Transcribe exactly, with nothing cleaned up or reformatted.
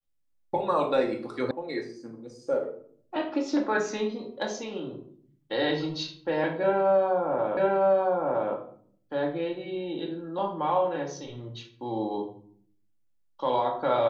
Qual mal daí? Porque eu reconheço, sendo bem sincero. É porque, tipo, assim, assim, é, a gente pega, pega, pega ele, ele normal, né? Assim, tipo, coloca.